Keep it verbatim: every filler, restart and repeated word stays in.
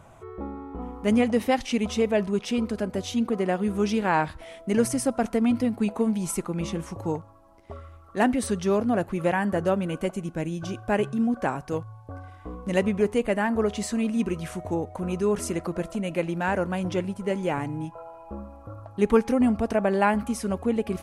Daniel Defer ci riceve al duecentottantacinque della rue Vaugirard, nello stesso appartamento in cui convisse con Michel Foucault. L'ampio soggiorno, la cui veranda domina i tetti di Parigi, pare immutato. Nella biblioteca d'angolo ci sono i libri di Foucault, con i dorsi e le copertine Gallimard ormai ingialliti dagli anni. Le poltrone un po' traballanti sono quelle che il